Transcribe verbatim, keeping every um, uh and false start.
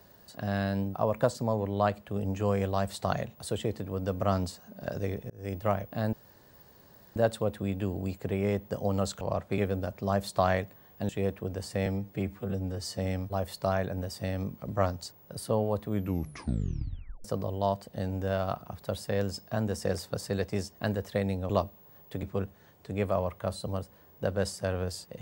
And our customer would like to enjoy a lifestyle associated with the brands uh, they, they drive. And that's what we do. We create the owners car, given that lifestyle, and associate with the same people in the same lifestyle and the same brands. So what we do too, a lot in the after sales and the sales facilities and the training club to people to give our customers the best service